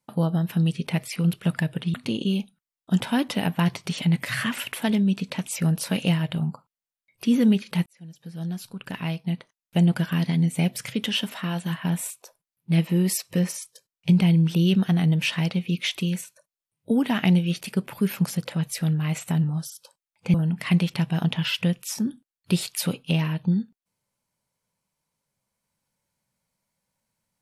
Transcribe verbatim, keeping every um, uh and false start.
Urban von meditationsblogger punkt de und heute erwartet dich eine kraftvolle Meditation zur Erdung. Diese Meditation ist besonders gut geeignet, wenn du gerade eine selbstkritische Phase hast, nervös bist, in deinem Leben an einem Scheideweg stehst oder eine wichtige Prüfungssituation meistern musst. Denn kann dich dabei unterstützen, dich zu erden